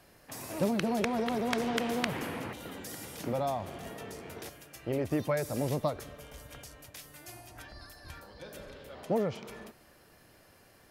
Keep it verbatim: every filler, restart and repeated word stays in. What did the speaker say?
Давай, давай, давай, давай, давай, давай, давай, давай. Браво. Или ты по это, можно так. Можешь?